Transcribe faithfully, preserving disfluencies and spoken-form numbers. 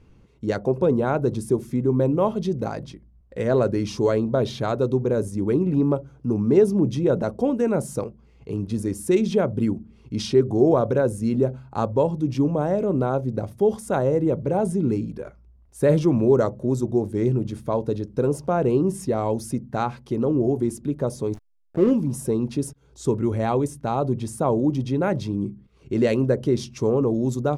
e acompanhada de seu filho menor de idade. Ela deixou a Embaixada do Brasil em Lima no mesmo dia da condenação, em dezesseis de abril, e chegou a Brasília a bordo de uma aeronave da Força Aérea Brasileira. Sérgio Moro acusa o governo de falta de transparência ao citar que não houve explicações convincentes sobre o real estado de saúde de Nadine. Ele ainda questiona o uso da